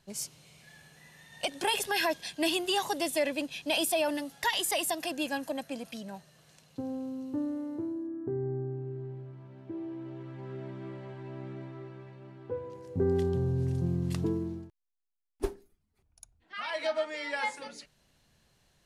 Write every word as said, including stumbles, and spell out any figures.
It breaks my heart na hindi ako deserving na isayaw ng kaisa-isang kaibigan ko na Pilipino. Hi, Kapamilya!